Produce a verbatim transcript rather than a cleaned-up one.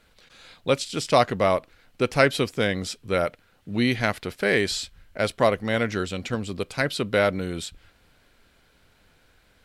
Let's just talk about the types of things that we have to face as product managers in terms of the types of bad news